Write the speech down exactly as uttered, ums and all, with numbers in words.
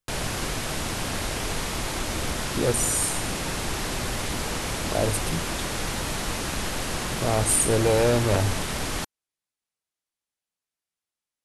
يس. عرفتي. مع السلامة.